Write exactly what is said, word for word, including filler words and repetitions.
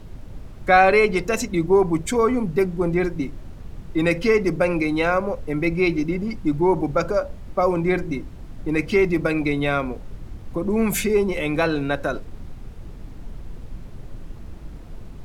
kaareeje tati ɗi goobo cooyum deggondirɗi ina keedi baŋnge ñaamo e mbegeeje ɗiɗi ɗi goobo baka pawdirɗi ina keedi baŋnge ñaamo ko ɗum feeñi e ngal natal